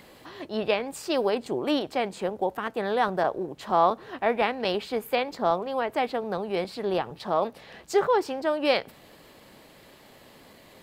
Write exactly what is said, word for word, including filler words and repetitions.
以燃气为主力，占全国发电量的五成，而燃煤是三成，另外再生能源是两成。之后，行政院